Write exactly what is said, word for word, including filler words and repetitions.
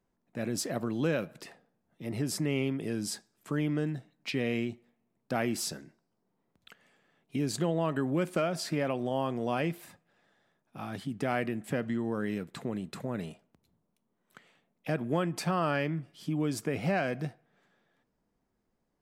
that has ever lived, and his name is Freeman J. Dyson. He is no longer with us. He had a long life. Uh, he died in February of twenty twenty. At one time, he was the head